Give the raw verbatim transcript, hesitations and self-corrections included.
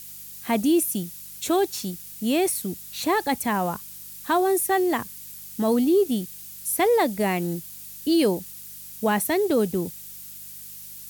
hadisi, coci, Yesu, shaƙatawa, hawan sallah, maulidi, sallar gani, iyo, wasan dodo.